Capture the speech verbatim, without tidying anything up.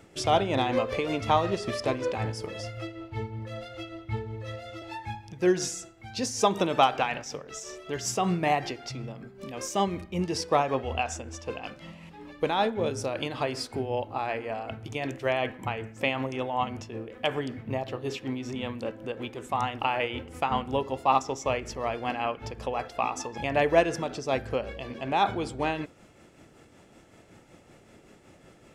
Sadi, and I'm a paleontologist who studies dinosaurs. There's just something about dinosaurs. There's some magic to them, you know, some indescribable essence to them. When I was uh, in high school, I uh, began to drag my family along to every natural history museum that, that we could find. I found local fossil sites where I went out to collect fossils, and I read as much as I could, and, and that was when